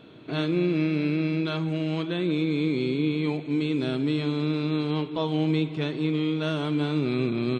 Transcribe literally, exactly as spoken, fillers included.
أنه لن يؤمن من قومك إلا من